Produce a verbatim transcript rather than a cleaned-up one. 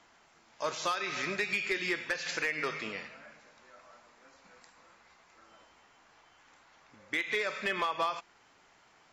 और सारी जिंदगी के लिए बेस्ट फ्रेंड होती हैं। बेटे अपने माँ बाप